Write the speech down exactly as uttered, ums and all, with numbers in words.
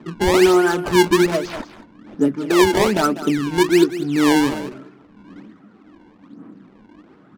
born on our creepy heads, that we don't end up in the middle of nowhere.